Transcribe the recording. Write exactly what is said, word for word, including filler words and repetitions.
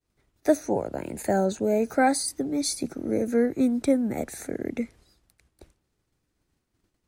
The four-lane Fellsway crosses the Mystic River into Medford.